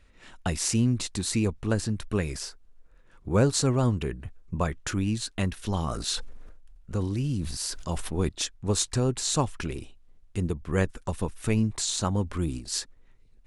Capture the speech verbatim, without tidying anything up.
I seemed to see a pleasant place, well surrounded by trees and flowers, the leaves of which were stirred softly in the breath of a faint summer breeze.